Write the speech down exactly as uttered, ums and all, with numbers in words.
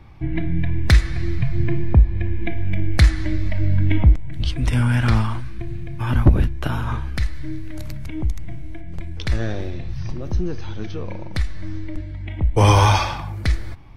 김태형 해라 하라고 했다. 에이 스마트인데 다르죠. 와